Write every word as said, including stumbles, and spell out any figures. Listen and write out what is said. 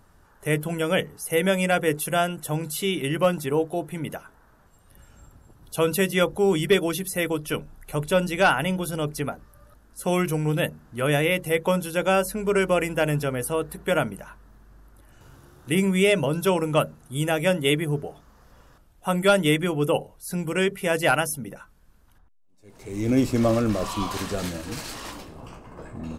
대통령을 세 명이나 배출한 정치 일 번지로 꼽힙니다. 전체 지역구 이백오십삼 곳 중 격전지가 아닌 곳은 없지만 서울 종로는 여야의 대권주자가 승부를 벌인다는 점에서 특별합니다. 링 위에 먼저 오른 건 이낙연 예비후보. 황교안 예비후보도 승부를 피하지 않았습니다. 제 개인의 희망을 말씀드리자면